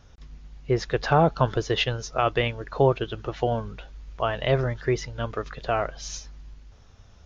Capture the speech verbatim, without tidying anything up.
His guitar compositions are being recorded and performed by an ever-increasing number of guitarists.